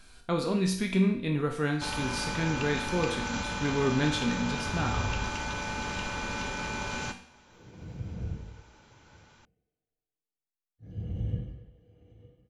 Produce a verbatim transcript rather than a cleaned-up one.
I was only speaking in reference to the second-rate fortune we were mentioning just now.